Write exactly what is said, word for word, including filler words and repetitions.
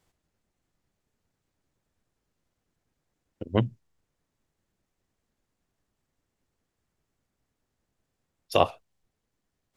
مهم. صح.